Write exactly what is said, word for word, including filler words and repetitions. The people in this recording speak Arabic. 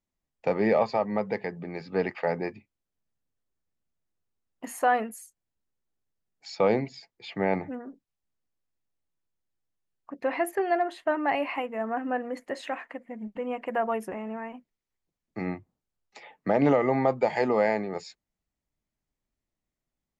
طب ايه اصعب مادة كانت بالنسبة لك في اعدادي؟ الساينس. الساينس، اشمعنى؟ مم. كنت بحس ان انا مش فاهمة اي حاجة مهما الميس تشرح، كانت الدنيا كده بايظة يعني معايا. مم. مع ان العلوم مادة حلوة يعني، بس